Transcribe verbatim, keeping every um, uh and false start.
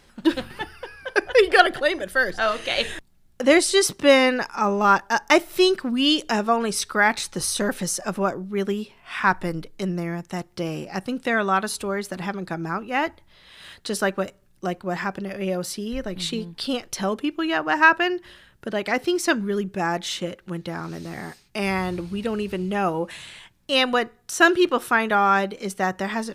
You gotta claim it first. Oh, okay. There's just been a lot. I think we have only scratched the surface of what really happened in there that day. I think there are a lot of stories that haven't come out yet, just like what like what happened at A O C. Like, mm-hmm. she can't tell people yet what happened, but like I think some really bad shit went down in there, and we don't even know. And what some people find odd is that there hasn't